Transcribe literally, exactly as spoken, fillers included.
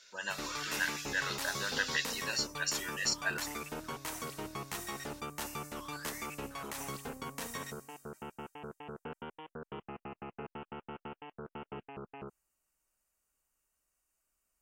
buena fortuna, derrotando en repetidas ocasiones a los enemigos.